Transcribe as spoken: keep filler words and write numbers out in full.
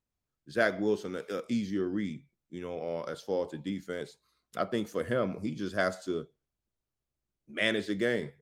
Zach Wilson an easier read, you know, uh, as far as the defense. I think for him, he just has to manage the game.